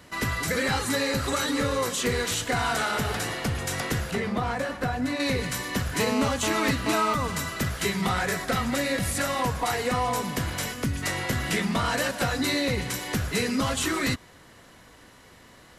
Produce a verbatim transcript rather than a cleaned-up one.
Грязных, вонючих шкарах кемарят они и ночью, и днем. Кемарят, а мы все поем. Кемарят они и ночью, и